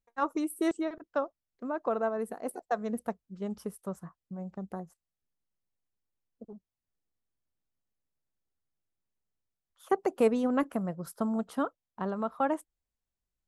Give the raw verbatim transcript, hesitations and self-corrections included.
Office, sí es cierto. No me acordaba de esa. Esta también está bien chistosa. Me encanta esa. Fíjate que vi una que me gustó mucho. A lo mejor es